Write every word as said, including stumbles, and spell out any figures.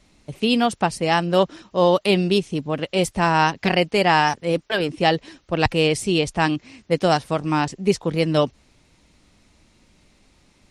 vecinos paseando o en bici por esta carretera eh, provincial por la que sí están de todas formas discurriendo